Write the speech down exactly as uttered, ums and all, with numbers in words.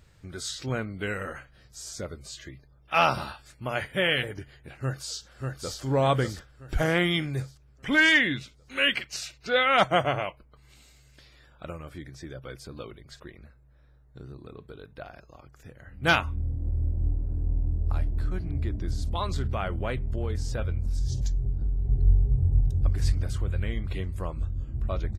The slender seventh Street. Ah, my head. It hurts. Hurts. The throbbing hurts, hurts. Pain. Please, make it stop. I don't know if you can see that, but it's a loading screen. There's a little bit of dialogue there. Now, I couldn't get this. Sponsored by White Boy seventh. I'm guessing that's where the name came from. Project